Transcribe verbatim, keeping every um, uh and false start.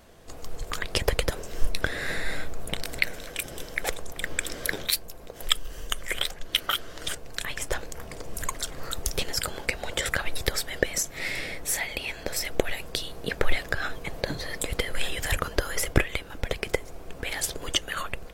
Gitu gitu. Ahí está. Tienes como que muchos cabellitos bebés saliéndose por aquí y por acá. Entonces yo te voy a ayudar con todo ese problema para que te veas mucho mejor.